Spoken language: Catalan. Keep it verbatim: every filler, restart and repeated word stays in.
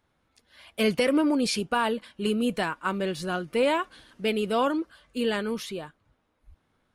El terme municipal limita amb els d'Altea, Benidorm i la Nucia.